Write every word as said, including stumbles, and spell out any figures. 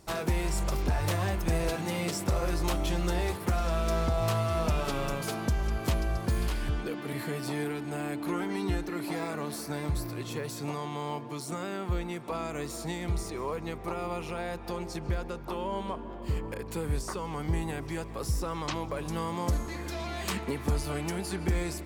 Повторять верней сто измученных фраз. Да приходи, родная, крой меня трехъярусным. Встречайся, но мы оба знаем, вы не пара с ним. Сегодня провожает он тебя до дома. Это весомо меня бьет по самому больному. Не позвоню тебе из